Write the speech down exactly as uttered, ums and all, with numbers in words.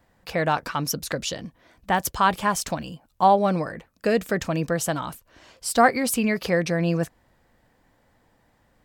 care dot com subscription. That's podcast twenty, all one word, good for twenty percent off. Start your senior care journey with